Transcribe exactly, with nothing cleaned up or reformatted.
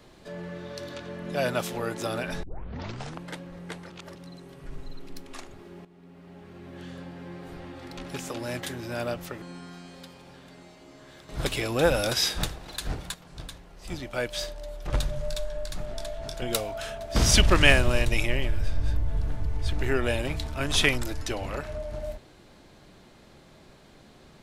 Got enough words on it. Guess the lantern's not up for... Okay, let us... Excuse me, pipes. There we go. Superman landing here. You know, superhero landing. Unchain the door.